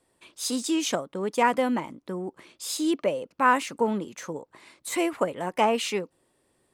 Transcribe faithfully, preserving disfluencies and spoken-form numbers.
袭击首都加德满都西北八十公里处，摧毁了该市